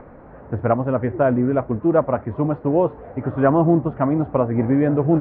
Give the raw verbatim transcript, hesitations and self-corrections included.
Te esperamos en la Fiesta del Libro y la Cultura para que sumes tu voz y construyamos juntos caminos para seguir viviendo juntos